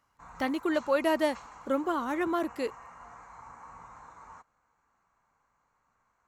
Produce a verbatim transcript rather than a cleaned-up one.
தண்ணிக்குள்ள போயிடாத, ரொம்ப ஆழமா இருக்கு.